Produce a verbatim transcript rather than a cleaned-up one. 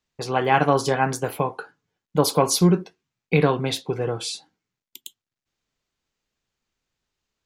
És la llar dels gegants de foc, dels quals Surd era el més poderós.